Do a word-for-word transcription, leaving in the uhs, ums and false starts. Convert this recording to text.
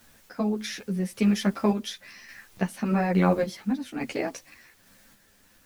Coach, systemischer Coach. Das haben wir, glaube ich, haben wir das schon erklärt?